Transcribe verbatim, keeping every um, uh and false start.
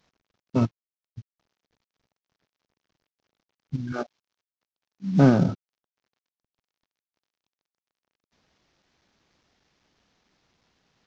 嗯。嗯。嗯。